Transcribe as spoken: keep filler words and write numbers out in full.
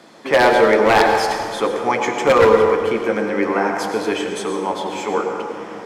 Calves are relaxed, so point your toes, but keep them in the relaxed position so the muscle's shortened.